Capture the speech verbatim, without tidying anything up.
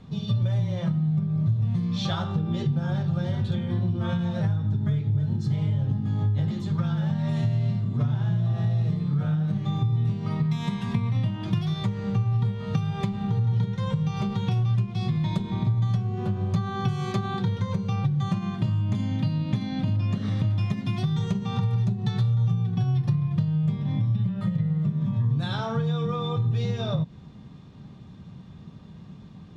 E-Man shot the midnight lantern right out the brakeman's hand, and it's a ride, ride, ride. Now Railroad Bill